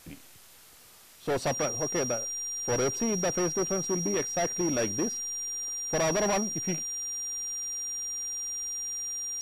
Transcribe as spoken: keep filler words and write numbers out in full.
three. So, okay, the, for F C the phase difference will be exactly like this. For other one, if you